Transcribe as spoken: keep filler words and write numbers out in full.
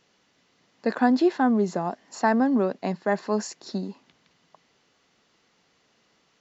D'Kranji Farm Resort Simon Road and Raffles Quay